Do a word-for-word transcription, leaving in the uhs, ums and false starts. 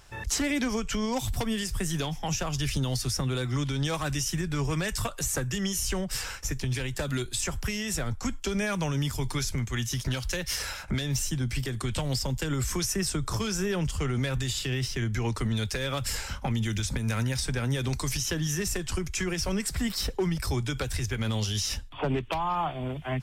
Thierry de Vautour, premier vice-président en charge des finances au sein de l'agglo de Niort, a décidé de remettre sa démission. C'est une véritable surprise et un coup de tonnerre dans le microcosme politique niortais. Même si depuis quelque temps on sentait le fossé se creuser entre le maire déchiré et le bureau communautaire. En milieu de semaine dernière, ce dernier a donc officialisé cette rupture et s'en explique au micro de Patrice Bémanangi. Ça n'est pas euh, un